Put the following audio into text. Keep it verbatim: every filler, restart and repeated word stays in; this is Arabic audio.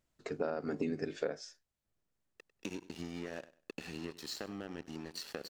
كده مدينة الفاس. هي هي تسمى مدينة فاس